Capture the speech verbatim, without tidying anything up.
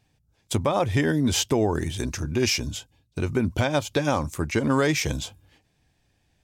It's about hearing the stories and traditions that have been passed down for generations.